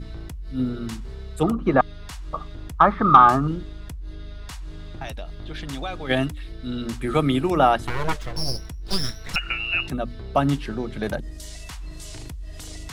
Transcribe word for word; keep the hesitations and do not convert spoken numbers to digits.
嗯，总体来说还是蛮爱的，就是你外国人，嗯，比如说迷路了，想要指路，真的帮你指路之类的。